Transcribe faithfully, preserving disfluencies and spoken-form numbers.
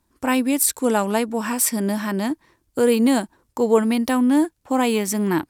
Private स्कुलावलाय बहा सोनो हानो, ओरैनो गभर्नमेन्टआवनो फरायो जोंना।